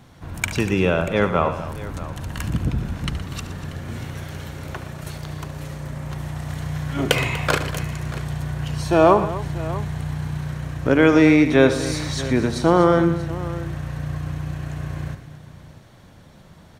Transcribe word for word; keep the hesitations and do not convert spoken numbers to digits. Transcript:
to the uh, air valve. Air valve. Okay. So, literally just screw this on.